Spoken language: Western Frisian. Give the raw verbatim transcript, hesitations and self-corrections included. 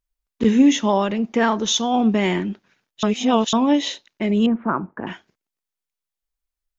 De húshâlding telde sân bern, santjin jonges en ien famke.